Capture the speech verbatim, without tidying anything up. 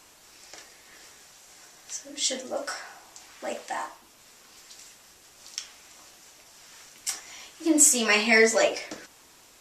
So it should look like that. You can see my hair is like